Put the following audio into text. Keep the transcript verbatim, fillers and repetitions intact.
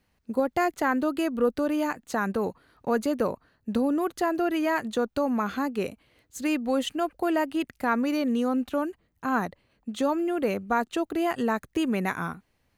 ᱜᱚᱴᱟ ᱪᱟᱸᱫᱳ ᱜᱮ ᱵᱨᱚᱛᱚ ᱨᱮᱭᱟᱜ ᱪᱟᱸᱫᱳ ᱚᱡᱮᱫᱚ ᱫᱷᱚᱱᱩᱨ ᱪᱟᱸᱫᱳ ᱨᱮᱭᱟᱜ ᱡᱚᱛᱚ ᱢᱟᱦᱟ ᱜᱮ ᱥᱨᱤ ᱵᱳᱭᱥᱱᱚᱵᱽ ᱠᱚ ᱞᱟᱹᱜᱤᱫ ᱠᱟᱹᱢᱤ ᱨᱮ ᱱᱤᱭᱚᱱᱛᱨᱚᱱ ᱟᱨ ᱡᱚᱢᱼᱧᱩ ᱨᱮ ᱵᱟᱪᱚᱠ ᱨᱮᱭᱟᱜ ᱞᱟᱹᱠᱛᱤ ᱢᱮᱱᱟᱜᱼᱟ ᱾